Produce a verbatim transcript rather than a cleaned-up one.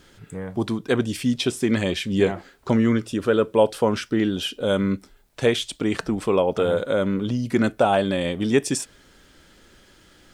yeah. wo du eben die Features drin hast, wie yeah. Community, auf welcher Plattform spielst, ähm, Testberichte aufladen, yeah. ähm, Ligen teilnehmen. Weil jetzt ist